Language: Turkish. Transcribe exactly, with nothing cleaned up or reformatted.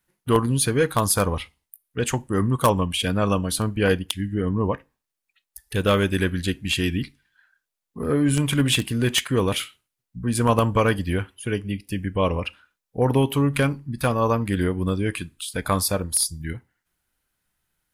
Dördüncü seviye kanser var. Ve çok bir ömrü kalmamış. Yani nereden baksan bir aylık gibi bir ömrü var. Tedavi edilebilecek bir şey değil. Böyle üzüntülü bir şekilde çıkıyorlar. Bizim adam bara gidiyor. Sürekli gittiği bir bar var. Orada otururken bir tane adam geliyor. Buna diyor ki işte kanser misin diyor.